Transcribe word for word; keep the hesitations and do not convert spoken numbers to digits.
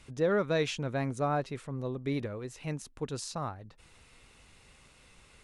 The derivation of anxiety from the libido is hence put aside.